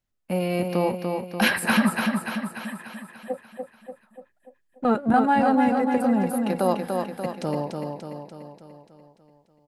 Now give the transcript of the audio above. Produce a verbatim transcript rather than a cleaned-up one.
えっと、そう名前がね、出てこないんですけど、えっと、